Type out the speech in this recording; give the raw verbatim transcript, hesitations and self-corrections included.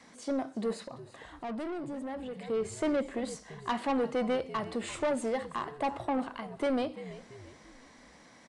Estime de soi. En deux mille dix-neuf, j'ai créé S'aimer plus afin de t'aider à te choisir, à t'apprendre à t'aimer